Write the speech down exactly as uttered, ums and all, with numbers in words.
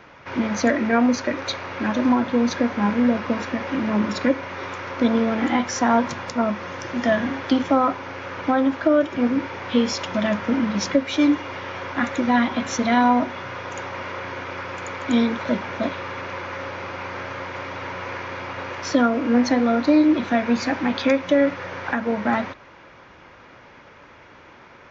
and insert a normal script, not a module script, not a local script, a normal script. Then you want to X out uh, the default line of code and paste what I put in the description. After that, exit out and click play. So once I load in, if I reset my character, I will back